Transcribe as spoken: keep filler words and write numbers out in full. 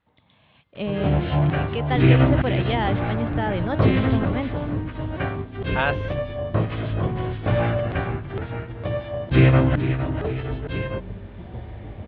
Eh, ¿Qué tal que dice por allá? España está de noche en estos momentos. Ah, sí.